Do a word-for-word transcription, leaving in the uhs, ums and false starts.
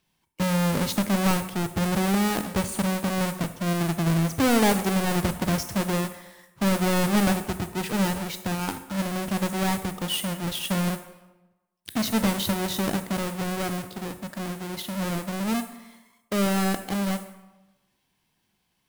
és nekem van képem róla, de szerintem nem feltétlenül ez belőle, ugye nem említetted azt, hogy, hogy nem az a tipikus olyanista, hanem inkább ez a játékosság, és, és vidámság, és akár egy ilyen gyermek kilépnek a megélése, ha jól gondolom. Emiatt